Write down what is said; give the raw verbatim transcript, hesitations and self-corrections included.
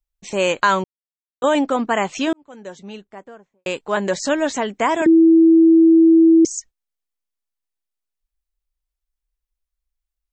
aún, o en comparación con dos mil catorce, cuando solo saltaron